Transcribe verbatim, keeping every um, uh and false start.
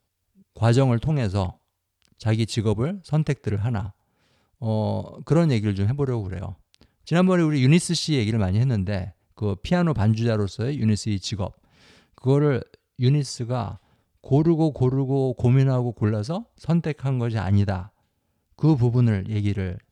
과정을 통해서 자기 직업을 선택들을 하나 어, 그런 얘기를 좀 해보려고 그래요. 지난번에 우리 유니스 씨 얘기를 많이 했는데 그 피아노 반주자로서의 유니스의 직업 그거를 유니스가 고르고 고르고 고민하고 골라서 선택한 것이 아니다. 그 부분을 얘기를